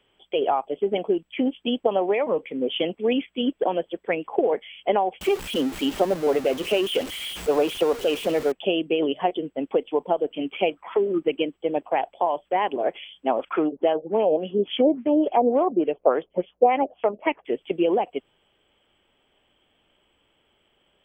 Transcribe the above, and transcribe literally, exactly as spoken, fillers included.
State offices include two seats on the Railroad Commission, three seats on the Supreme Court, and all fifteen seats on the Board of Education. The race to replace Senator Kay Bailey Hutchinson puts Republican Ted Cruz against Democrat Paul Sadler. Now, if Cruz does win, he should be and will be the first Hispanic from Texas to be elected